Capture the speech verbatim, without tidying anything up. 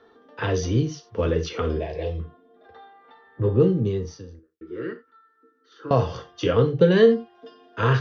Aziz bolajonlarim, bugun men sizlarga Sohibjon bilan